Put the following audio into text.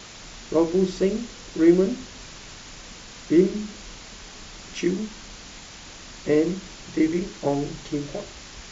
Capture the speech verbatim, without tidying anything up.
Rabu Singh, Raymond, Lim Chew, and David Ong Kim Huat.